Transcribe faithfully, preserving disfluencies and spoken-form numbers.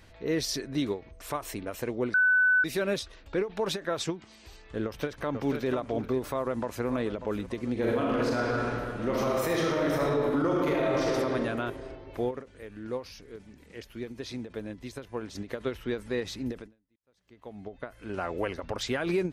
Es, digo, fácil hacer huelga de condiciones, pero por si acaso, en los tres campus de la Pompeu Fabra en Barcelona y en la Politécnica de Manresa, los accesos han estado bloqueados esta mañana por eh, los eh, estudiantes independentistas, por el sindicato de estudiantes independentistas que convoca la huelga. Por si alguien